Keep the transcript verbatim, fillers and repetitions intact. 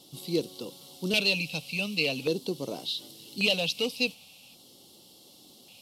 Cierto, una realización de Alberto Borràs. Y a las doce...